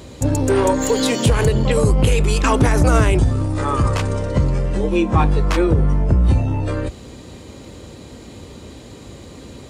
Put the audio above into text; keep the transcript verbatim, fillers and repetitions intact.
Girl, what you trying to do? K B out past nine. Uh, what we about to do?